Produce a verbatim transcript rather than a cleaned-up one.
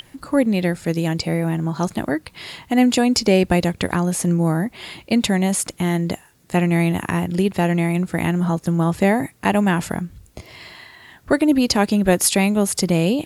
coordinator for the Ontario Animal Health Network, and I'm joined today by Doctor Alison Moore, internist and veterinarian, uh, lead veterinarian for animal health and welfare at OMAFRA. We're going to be talking about strangles today,